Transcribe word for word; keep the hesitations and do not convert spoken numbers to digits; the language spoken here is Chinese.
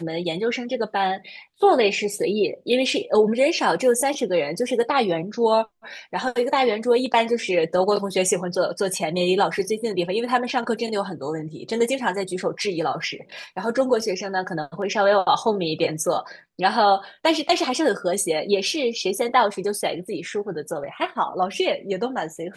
我们研究生这个班座位是随意，因为是我们人少，只有三十个人，就是个大圆桌。然后一个大圆桌一般就是德国同学喜欢坐坐前面，离老师最近的地方，因为他们上课真的有很多问题，真的经常在举手质疑老师。然后中国学生呢可能会稍微往后面一点坐，然后但是但是还是很和谐，也是谁先到谁就选一个自己舒服的座位，还好老师也也都蛮随和。